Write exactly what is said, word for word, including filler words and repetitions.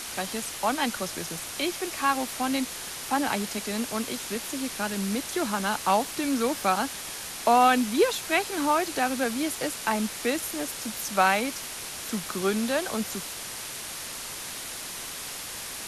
erfolgreiches Online-Kurs-Business. Ich bin Caro von den Funnel-Architektinnen und ich sitze hier gerade mit Johanna auf dem Sofa und wir sprechen heute darüber, wie es ist, ein Business zu zweit zu gründen und zu